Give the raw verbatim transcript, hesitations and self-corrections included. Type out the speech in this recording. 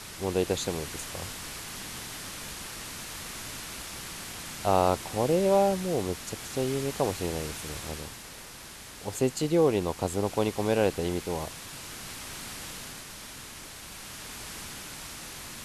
問題いたしてもいいですか？ああ、これはもうめちゃくちゃ有名かもしれないですね。あの、おせち料理の数の子に込められた意味とは。